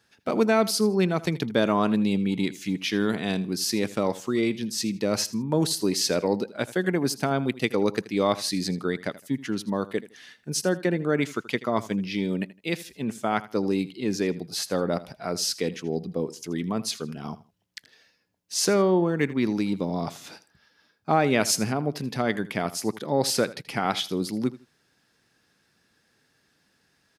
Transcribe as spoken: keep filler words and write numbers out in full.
But with absolutely nothing to bet on in the immediate future, and with C F L free agency dust mostly settled, I figured it was time we take a look at the off-season Grey Cup futures market and start getting ready for kickoff in June, if in fact the league is able to start up as scheduled about three months from now. So where did we leave off? Ah yes, the Hamilton Tiger Cats looked all set to cash those lucrative